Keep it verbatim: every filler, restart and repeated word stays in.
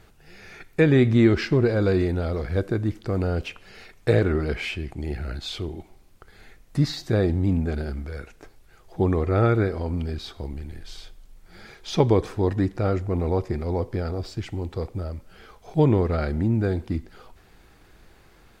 Eléggé a sor elején áll a hetedik tanács, erről essék néhány szó. Tisztelj minden embert, honorare omnes homines. Szabad fordításban a latin alapján azt is mondhatnám, honorálj mindenkit,